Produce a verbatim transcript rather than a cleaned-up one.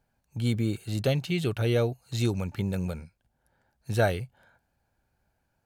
गिबि जिदाइनथि जौथाइयाव जिउ मोनफिनदोंमोन, जाय